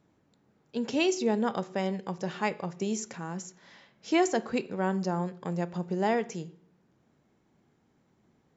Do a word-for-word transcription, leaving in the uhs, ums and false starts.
In case you're not a fan of the hype of these cars, here's a quick rundown on their popularity.